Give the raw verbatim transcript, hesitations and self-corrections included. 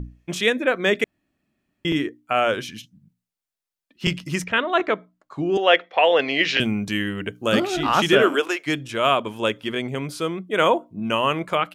And she ended up making he uh she, he he's kind of like a cool like Polynesian dude. Like oh, she awesome. she did a really good job of like giving him some, you know, non-Caucasian